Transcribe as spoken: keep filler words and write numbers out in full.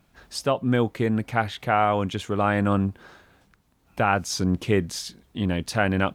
Stop milking the cash cow and just relying on dads and kids, you know, turning up